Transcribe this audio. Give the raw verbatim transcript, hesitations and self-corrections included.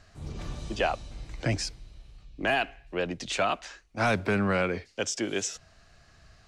Good job. Thanks. Matt, ready to chop? I've been ready. Let's do this.